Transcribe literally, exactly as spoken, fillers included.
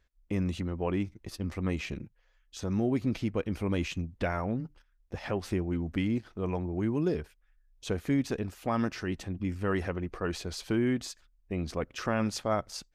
in the human body, it's inflammation. So the more we can keep our inflammation down, the healthier we will be, the longer we will live. So foods that are inflammatory tend to be very heavily processed foods, things like trans fats,